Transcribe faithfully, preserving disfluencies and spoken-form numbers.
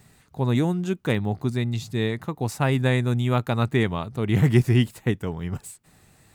このよんじゅっかい目前にして過去最大のにわかなテーマ取り上げていきたいと思います。